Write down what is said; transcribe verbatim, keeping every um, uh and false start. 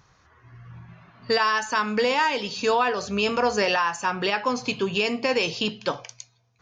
La Asamblea eligió a los miembros de la Asamblea Constituyente de Egipto.